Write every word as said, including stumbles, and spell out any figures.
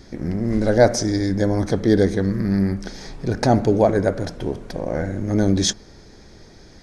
I ragazzi devono capire che mh, il campo uguale dappertutto, eh, non è un discorso.